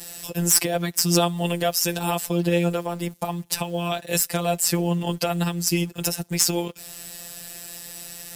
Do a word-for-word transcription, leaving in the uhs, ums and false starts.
in Scareback zusammen und dann gab es den A-Full Day und da waren die Bump Tower Eskalationen und dann haben sie, und das hat mich so